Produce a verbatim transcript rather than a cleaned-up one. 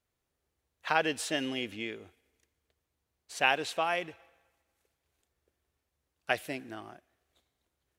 How did sin leave you? Satisfied? I think not.